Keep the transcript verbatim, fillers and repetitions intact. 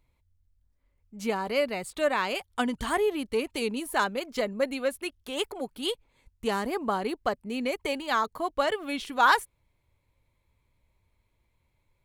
જ્યારે રેસ્ટોરાંએ અણધારી રીતે તેની સામે જન્મદિવસની કેક મૂકી ત્યારે મારી પત્નીને તેની આંખો પર વિશ્વાસ